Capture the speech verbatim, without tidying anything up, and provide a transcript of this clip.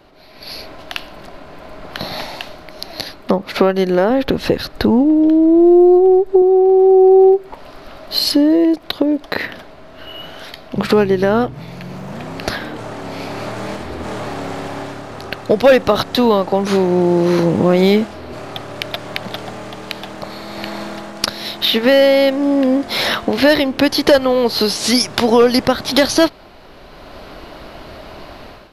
Donc je dois aller là, je dois faire tout ces trucs. Donc je dois aller là. On peut aller partout hein, quand vous, vous voyez. Je vais vous faire une petite annonce aussi pour les parties d'airsoft.